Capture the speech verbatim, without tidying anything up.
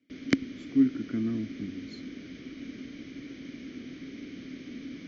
Сколько каналов у нас?